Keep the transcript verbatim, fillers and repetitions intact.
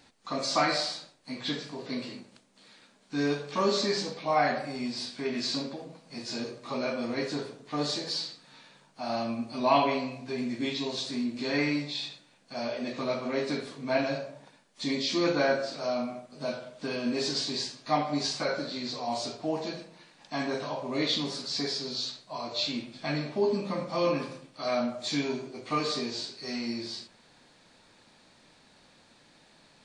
concise and critical thinking. The process applied is fairly simple. It's a collaborative process, um, allowing the individuals to engage uh, in a collaborative manner to ensure that, um, that the necessary company strategies are supported and that the operational successes are achieved. An important component um, to the process is